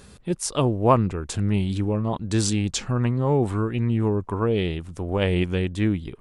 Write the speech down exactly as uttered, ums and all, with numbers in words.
It's a wonder to me you are not dizzy turning over in your grave the way they do you.